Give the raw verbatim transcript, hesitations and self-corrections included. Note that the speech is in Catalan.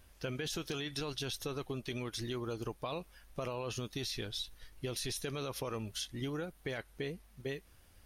També s'utilitza el gestor de continguts lliure Drupal per a les notícies i el sistema de fòrums lliure P H P B.